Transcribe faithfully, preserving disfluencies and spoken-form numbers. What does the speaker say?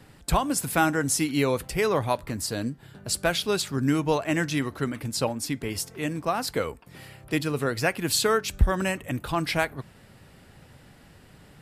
Tom is the founder and C E O of Taylor Hopkinson, a specialist renewable energy recruitment consultancy based in Glasgow. They deliver executive search, permanent and contract